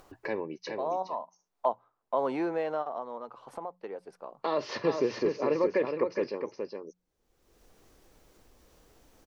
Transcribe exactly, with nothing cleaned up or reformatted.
一回も見ちゃいます。あ、あの有名な、あの、なんか挟まってるやつですか？あ、そうです、そうです。あればっかりピックアップされちゃうんです。